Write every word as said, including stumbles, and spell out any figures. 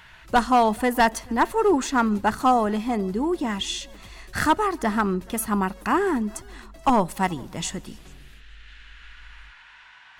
به حافظت نفروشم به خال هندویش، خبر دهم که سمرقند آفریده شدی.